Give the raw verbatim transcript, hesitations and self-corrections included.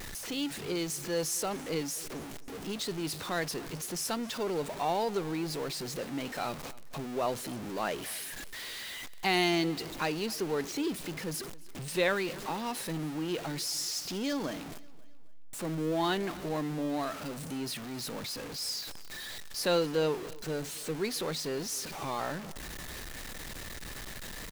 Thief is the sum, is each of these parts, it's the sum total of all the resources that make up a wealthy life. And I use the word thief because very often we are stealing from one or more of these resources. So the, the, the resources are